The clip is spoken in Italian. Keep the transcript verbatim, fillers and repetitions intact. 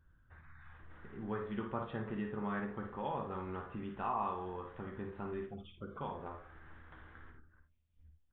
Vuoi svilupparci anche dietro magari qualcosa, un'attività o stavi pensando di farci qualcosa?